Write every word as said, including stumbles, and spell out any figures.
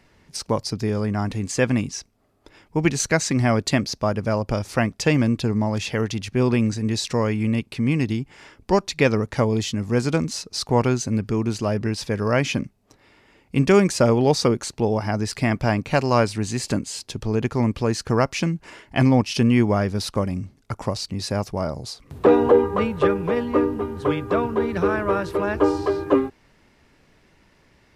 squats of the early nineteen seventies. We'll be discussing how attempts by developer Frank Thiemann to demolish heritage buildings and destroy a unique community brought together a coalition of residents, squatters and the Builders Labourers Federation. In doing so, we'll also explore how this campaign catalysed resistance to political and police corruption and launched a new wave of squatting across New South Wales. Don't need your millions, we don't need high-rise flats.